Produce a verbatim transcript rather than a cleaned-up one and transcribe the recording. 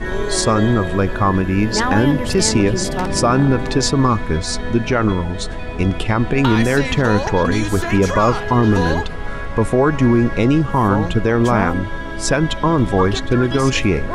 son of Lycomedes, and Tisias, son of Tisimachus, the generals, encamping in their territory with the above armament, before doing any harm to their land, sent envoys to negotiate.